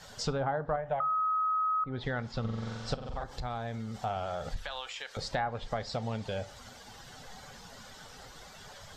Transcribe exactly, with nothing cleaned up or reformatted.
So they hired Brian Doc. He was here on some some part-time uh, fellowship established by someone to